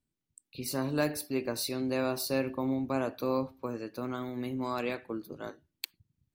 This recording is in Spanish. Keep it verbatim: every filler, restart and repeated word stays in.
Quizás la explicación deba ser común para todos pues denotan un mismo área cultural.